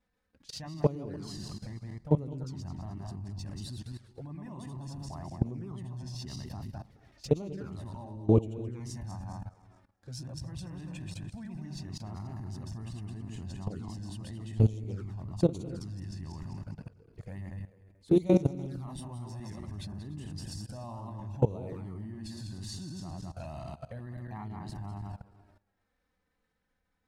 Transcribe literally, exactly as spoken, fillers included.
相关人士都能正常让他们起来，就是我们没有说他是坏，我们没有说他是闲了鸭蛋，闲了这个时候，我觉得是他。可是 a person of interest 不一定写上，可是 a person of interest 然后意思是说，哎，有些人好的，这这也是有可能的 ，OK。所以刚才他说他是一个 person of interest， 直到后来有一位是市长的 Eric Adams 他。